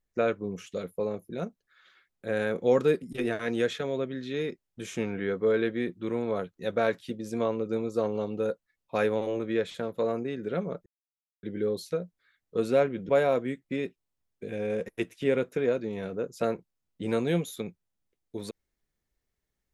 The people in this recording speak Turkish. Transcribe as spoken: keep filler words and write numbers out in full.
bulmuşlar falan filan. Ee, orada yani yaşam olabileceği düşünülüyor. Böyle bir durum var. Ya belki bizim anladığımız anlamda hayvanlı bir yaşam falan değildir ama bile olsa özel bir, bayağı büyük bir e, etki yaratır ya dünyada. Sen inanıyor musun